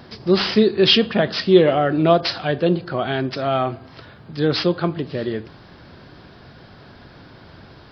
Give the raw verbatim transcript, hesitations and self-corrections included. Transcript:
Those ship tracks here are not identical, and uh, they're so complicated.